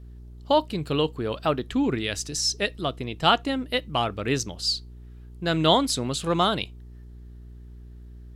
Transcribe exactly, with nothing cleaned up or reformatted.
Hoc in colloquio audituri estis et latinitatem et barbarismos. Nem non sumus Romani.